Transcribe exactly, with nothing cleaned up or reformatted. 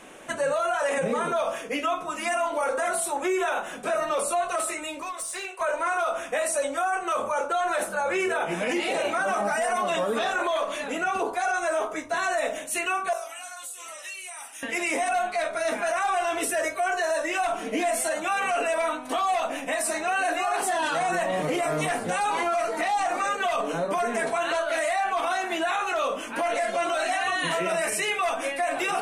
de dólares, hermano, y no pudieron guardar su vida, pero nosotros sin ningún cinco, hermano, el Señor nos guardó nuestra vida. Y mis hermanos cayeron enfermos y no buscaron en hospitales, sino que doblaron sus rodillas y dijeron que esperaban la misericordia de Dios, y el Señor los levantó, el Señor les dio las sanidades, y aquí estamos. ¿Por qué, hermano? Porque cuando creemos hay milagros, porque cuando, cuando decimos que el Dios